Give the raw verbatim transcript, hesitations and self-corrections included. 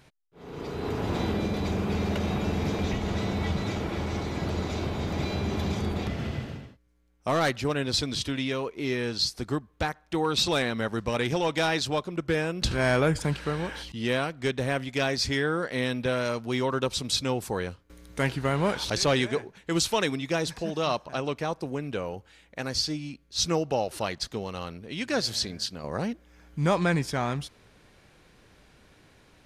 All right, joining us in the studio is the group Backdoor Slam, everybody. Hello, guys. Welcome to Bend. Hello. Thank you very much. Yeah, good to have you guys here, and uh, we ordered up some snow for you. Thank you very much. I saw you go. It was funny when you guys pulled up. I look out the window and I see snowball fights going on. You guys have seen snow, right? Not many times.